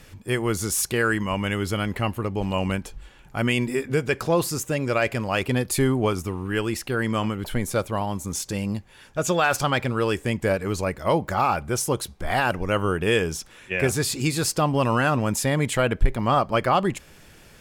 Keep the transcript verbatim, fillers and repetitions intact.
It was a scary moment. It was an uncomfortable moment. I mean, it, the, the closest thing that I can liken it to was the really scary moment between Seth Rollins and Sting. That's the last time I can really think that it was like, oh, God, this looks bad, whatever it is. Because yeah. he's just stumbling around. When Sammy tried to pick him up, like Aubrey